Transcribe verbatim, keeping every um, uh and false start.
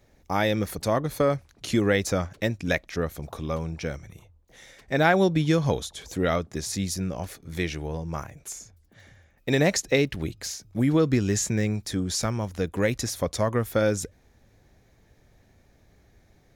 I am a photographer, curator, and lecturer from Cologne, Germany, and I will be your host throughout this season of Visual Minds. In the next eight weeks, we will be listening to some of the greatest photographers